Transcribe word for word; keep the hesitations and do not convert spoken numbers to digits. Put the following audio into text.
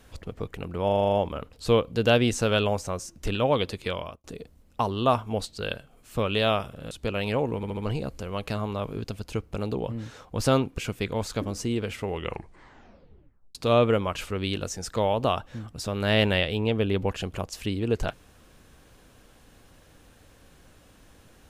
med pucken och blev av med den. Så det där visar väl någonstans till laget, tycker jag, att alla måste följa, spelar ingen roll vad man heter, man kan hamna utanför truppen ändå. Mm. Och sen så fick Oskar von Sivers frågan stå över en match för att vila sin skada. Mm. Och sa nej, nej, ingen vill ge bort sin plats frivilligt här.